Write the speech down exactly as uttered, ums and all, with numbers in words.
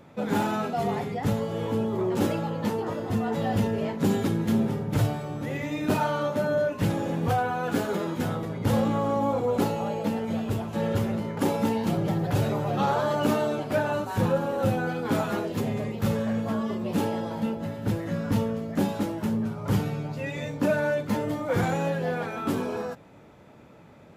Bawa aja. Yang penting kalau nanti harus keluarga gitu ya.